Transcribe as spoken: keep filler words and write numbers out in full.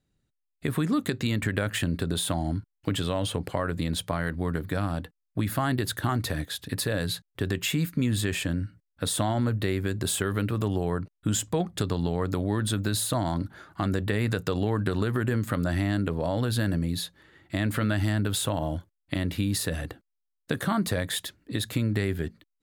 If we look at the introduction to the psalm, which is also part of the inspired Word of God, we find its context. It says, "To the chief musician, a psalm of David, the servant of the Lord, who spoke to the Lord the words of this song on the day that the Lord delivered him from the hand of all his enemies and from the hand of Saul, and he said." The context is King David.